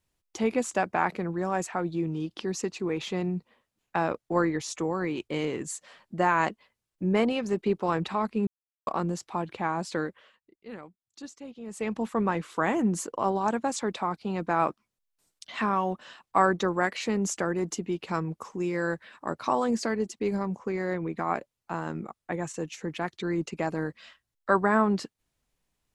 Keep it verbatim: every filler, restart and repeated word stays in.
take a step back and realize how unique your situation uh, or your story is, that many of the people I'm talking to on this podcast, or, you know, just taking a sample from my friends, a lot of us are talking about how our direction started to become clear, our calling started to become clear, and we got, um, I guess, a trajectory together around